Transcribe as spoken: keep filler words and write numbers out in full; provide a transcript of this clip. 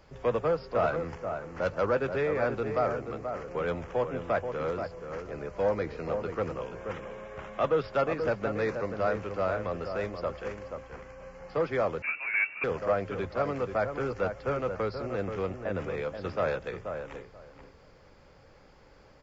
For the first time, that heredity and environment were important factors in the formation of the criminal. Other studies have been made from time to time on the same subject. Sociology is still trying to determine the factors that turn a person into an enemy of society.